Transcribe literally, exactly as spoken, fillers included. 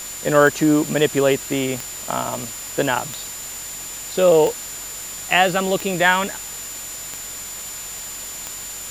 in order to manipulate the, um, the knobs. So as I'm looking down,